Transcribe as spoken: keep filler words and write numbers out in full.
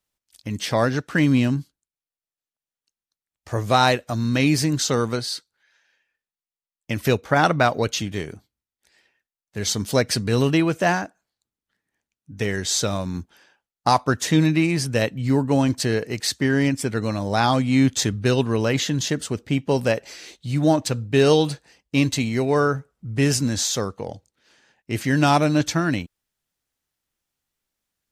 and charge a premium, provide amazing service, and feel proud about what you do. There's some flexibility with that. There's some opportunities that you're going to experience that are going to allow you to build relationships with people that you want to build into your business circle. If you're not an attorney,